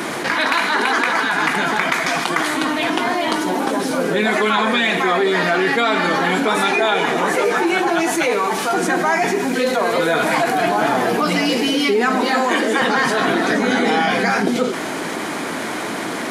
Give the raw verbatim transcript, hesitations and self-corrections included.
Viene con aumento, viene Alejandro, que nos están matando. Sigue pidiendo deseos, cuando se apaga se cumple todo. Claro. Vos seguís pidiendo.